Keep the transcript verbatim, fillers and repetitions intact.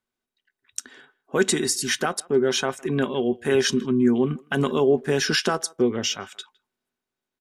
Heute ist die Staatsbürgerschaft in der Europäischen Union eine europäische Staatsbürgerschaft.